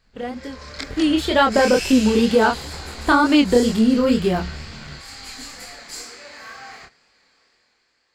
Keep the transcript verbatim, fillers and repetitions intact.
परैंत्त फ्ही शराबै बक्खी मुड़ी गेआ तां में दलगीर होई गेआ।